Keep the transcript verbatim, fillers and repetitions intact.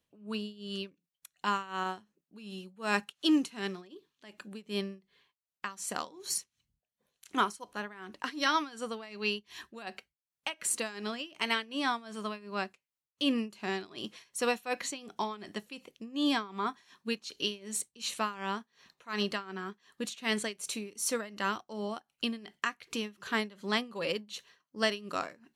we uh, we work internally, like within ourselves. I'll swap that around. Our yamas are the way we work externally, and our niyamas are the way we work internally. So we're focusing on the fifth niyama, which is Ishvara Pranidhana, which translates to surrender, or in an active kind of language, letting go.